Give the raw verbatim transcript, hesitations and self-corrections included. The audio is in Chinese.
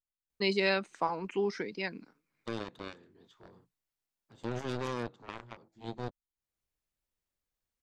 那些房租水电的。对对，没错。其实是一个土壤小区一个